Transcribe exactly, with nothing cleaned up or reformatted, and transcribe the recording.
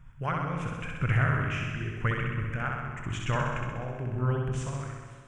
Why was it that Harry should be acquainted with that which was dark to all the world besides?